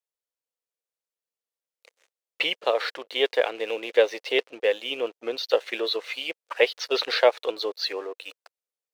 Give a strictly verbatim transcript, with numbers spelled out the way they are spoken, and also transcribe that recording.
Pieper studierte an den Universitäten Berlin und Münster Philosophie, Rechtswissenschaft und Soziologie.